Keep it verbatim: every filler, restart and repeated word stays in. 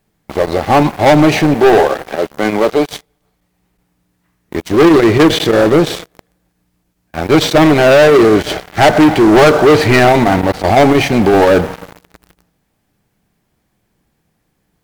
because the Home Mission Board has been with us. It's really his service, and this seminary is happy to work with him and with the Home Mission Board